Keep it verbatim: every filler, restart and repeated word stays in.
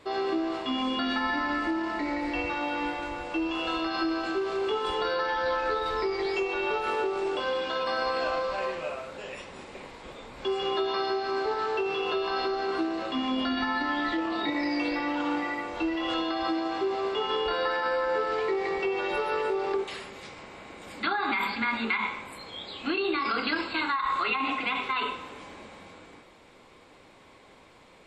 無理なご乗車はおやめください。